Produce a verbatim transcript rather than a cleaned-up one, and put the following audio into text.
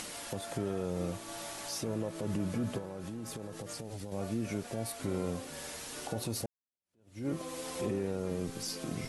Parce que euh, si on n'a pas de but dans la vie, si on n'a pas de sens dans la vie, je pense que qu'on se sent perdu et euh,